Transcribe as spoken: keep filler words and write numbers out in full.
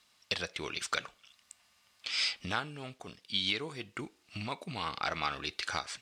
irratti waliif galu. Naannoon kun yeroo hedduu maquma armaan olitti kaafne